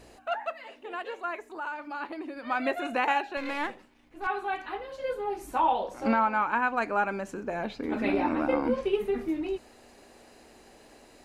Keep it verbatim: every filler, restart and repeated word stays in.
Can I just like slide mine, my Missus Dash in there? Because I was like, I know she doesn't like salt. So. No, no, I have like a lot of Missus Dash. Okay, yeah, I can do these if you need.